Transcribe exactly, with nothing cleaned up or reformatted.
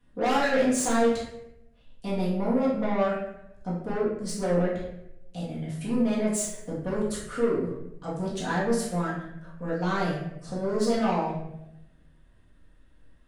Water in sight. In a moment more, a boat was lowered, and in a few minutes the boat's crew, of which I was one, were lying, clothes and all,